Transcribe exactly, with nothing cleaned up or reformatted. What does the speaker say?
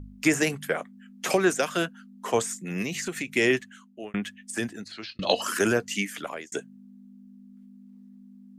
gesenkt werden. Tolle Sache, kosten nicht so viel Geld und sind inzwischen auch relativ leise.